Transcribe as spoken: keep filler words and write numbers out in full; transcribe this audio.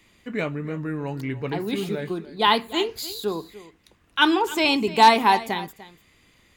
Maybe I'm remembering wrongly, but I it feels wish you like could. Yeah, I think so. I'm not saying the guy had time.